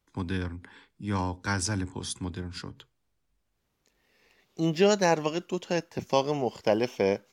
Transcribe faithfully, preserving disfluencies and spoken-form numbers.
مدرن یا غزل پست مدرن شد؟ اینجا در واقع دو تا اتفاق مختلفه